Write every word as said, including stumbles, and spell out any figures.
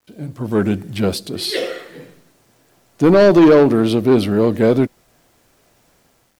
and perverted justice. Then all the elders of Israel gathered